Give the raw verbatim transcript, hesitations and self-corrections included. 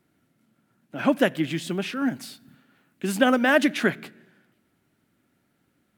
I hope that gives you some assurance, because it's not a magic trick.